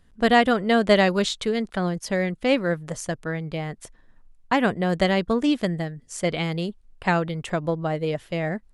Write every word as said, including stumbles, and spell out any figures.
But I don't know that I wish to influence her in favor of the supper and dance. I don't know that I believe in them," said Annie, cowed and troubled by the affair.